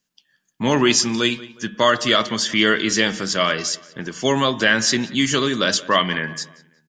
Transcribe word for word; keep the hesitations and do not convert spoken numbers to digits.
More recently, the party atmosphere is emphasized, and the formal dancing usually less prominent.